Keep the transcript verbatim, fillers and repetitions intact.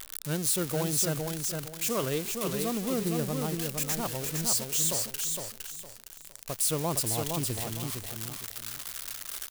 Then Sir Gawain said, Surely, surely, it is unworthy of a knight to travel in such sort. But Sir Launcelot heeded him not.